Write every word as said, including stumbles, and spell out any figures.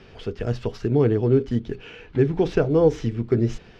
On s'intéresse forcément à l'aéronautique. Mais vous concernant, si vous connaissez